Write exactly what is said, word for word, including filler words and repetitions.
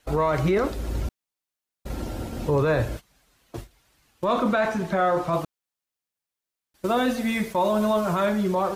right here or there. Welcome back to the Power Republic. For those of you following along at home, you might